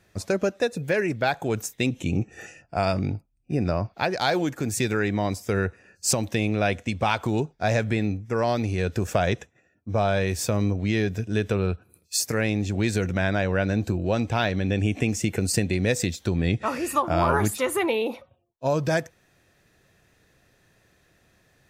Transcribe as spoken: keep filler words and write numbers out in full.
monster, but that's very backwards thinking. Um, you know, I, I would consider a monster something like the Baku I have been drawn here to fight by some weird little strange wizard man I ran into one time, and then he thinks he can send a message to me. Oh, he's the uh, worst, which, isn't he? Oh, that...